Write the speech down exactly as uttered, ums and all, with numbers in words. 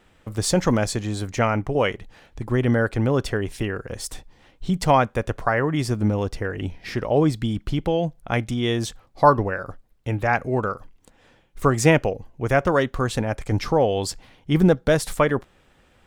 of the central messages of John Boyd, the great American military theorist. He taught that the priorities of the military should always be people, ideas, hardware, in that order. For example, without the right person at the controls, even the best fighter